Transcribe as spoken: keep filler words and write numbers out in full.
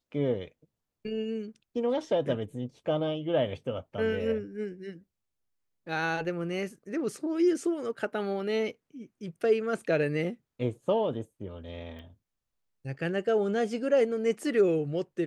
く、うん。聞き逃したやつは別に聞かないぐらいの人だったんで。うんうんうんうん。ああ、でもね、でもそういう層の方もね、い、いっぱいいますからね。え、そうですよね。なかなか同じぐらいの熱量を持って